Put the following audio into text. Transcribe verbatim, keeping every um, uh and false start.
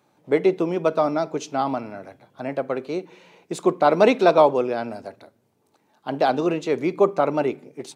బేటీ తుమ్మి బతావు నా కుచ్ నామ్ అన్నాడట. అనేటప్పటికీ ఇస్కు టర్మరిక్ లగావు బోల్గా అన్నదట. అంటే అందు గురించే వీ కోట్ టర్మరిక్ ఇట్స్